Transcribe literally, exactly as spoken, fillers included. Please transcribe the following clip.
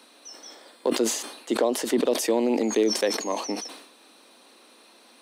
oder die ganzen Vibrationen im Bild wegmachen.